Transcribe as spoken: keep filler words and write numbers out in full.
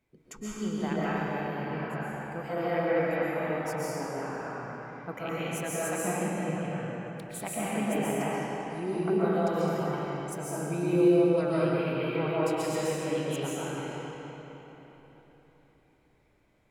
tweaking that way. Go ahead. Okay, so the second thing, second thing is that you are going to find some real learning. You're going to just things